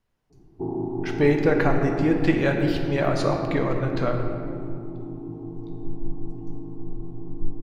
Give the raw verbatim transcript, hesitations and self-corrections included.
Später kandidierte er nicht mehr als Abgeordneter.